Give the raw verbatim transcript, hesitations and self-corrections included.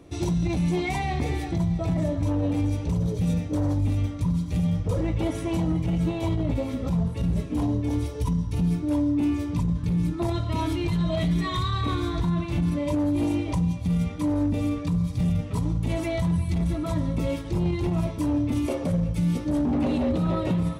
para mí, porque siempre quiero más de ti. No ha cambiado en nada mi sentir, aunque me haces mal te quiero a ti. Mi corazón